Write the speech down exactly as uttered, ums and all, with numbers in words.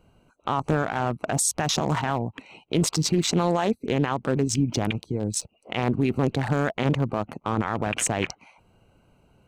author of A Special Hell, Institutional Life in Alberta's Eugenic Years. And we've linked to her and her book on our website.